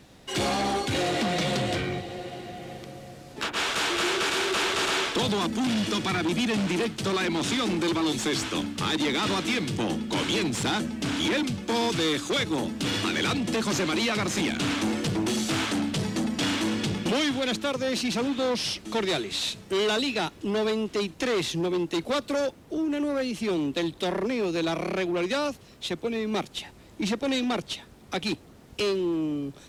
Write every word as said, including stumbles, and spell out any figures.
Todo a punto para vivir en directo la emoción del baloncesto. Ha llegado a tiempo. Comienza Tiempo de Juego. Adelante, José María García. Muy buenas tardes y saludos cordiales. La Liga noventa y tres noventa y cuatro, una nueva edición del torneo de la regularidad, se pone en marcha. Y se pone en marcha aquí, en